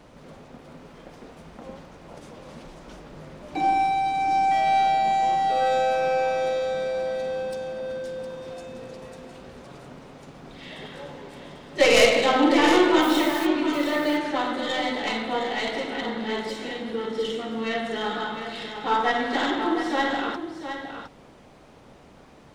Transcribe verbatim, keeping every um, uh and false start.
Fahrplan mit der Ankunftszeit